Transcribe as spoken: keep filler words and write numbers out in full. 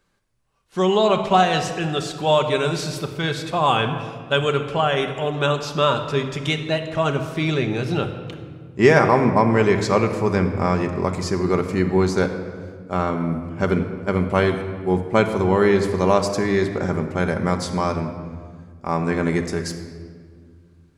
For a lot of players in the squad, you know, this is the first time they would have played on Mount Smart, to, to get that kind of feeling, isn't it? Yeah, I'm, I'm really excited for them. Uh, like you said, we've got a few boys that um, haven't haven't played, well, played for the Warriors for the last two years, but haven't played at Mount Smart, and um, they're going to get to